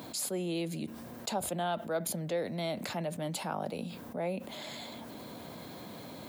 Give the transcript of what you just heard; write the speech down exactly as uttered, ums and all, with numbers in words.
sleeve, you toughen up, rub some dirt in it kind of mentality, right?